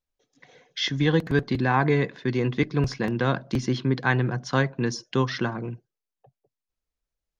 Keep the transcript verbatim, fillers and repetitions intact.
Schwierig wird die Lage für die Entwicklungsländer, die sich mit einem Erzeugnis durchschlagen.